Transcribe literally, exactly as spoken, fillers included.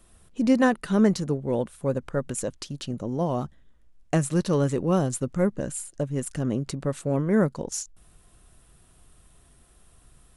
He did not come into the world for the purpose of teaching the law, as little as it was the purpose of his coming to perform miracles.